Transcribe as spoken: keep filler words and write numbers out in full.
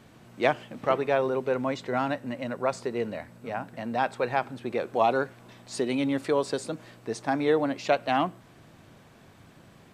Yeah, it probably got a little bit of moisture on it and, and it rusted in there. Yeah, and that's what happens. We get water sitting in your fuel system. This time of year when it's shut down,